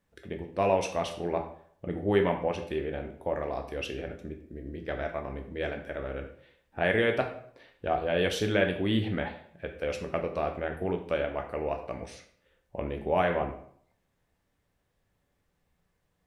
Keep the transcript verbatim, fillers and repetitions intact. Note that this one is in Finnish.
niin kuin talouskasvulla on niin kuin huiman positiivinen korrelaatio siihen, että mikä verran on niin kuin mielenterveyden häiriöitä. Ja, ja ei ole silleen niin kuin ihme, että jos me katsotaan, että meidän kuluttajien vaikka luottamus on niin kuin aivan